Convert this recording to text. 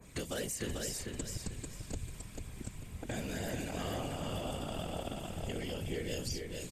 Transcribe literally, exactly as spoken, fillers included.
devices, devices. And then uh, here we go. Here it is. Here it is.